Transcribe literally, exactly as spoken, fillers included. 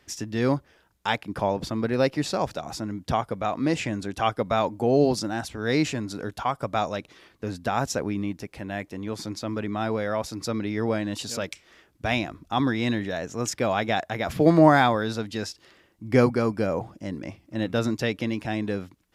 to do, I can call up somebody like yourself, Dawson, and talk about missions or talk about goals and aspirations or talk about like those dots that we need to connect. And you'll send somebody my way or I'll send somebody your way. And it's just yep. like, bam, I'm re-energized. Let's go. I got, I got four more hours of just go, go, go in me. And it doesn't take any kind of